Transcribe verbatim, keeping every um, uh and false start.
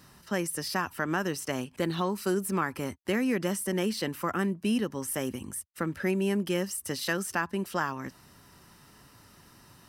place to shop for Mother's Day than Whole Foods Market. They're your destination for unbeatable savings, from premium gifts to show-stopping flowers.